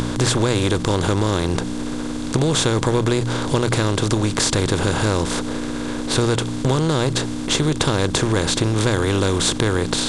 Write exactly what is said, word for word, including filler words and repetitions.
This weighed upon her mind, the more so probably on account of the weak state of her health, so that one night she retired to rest in very low spirits.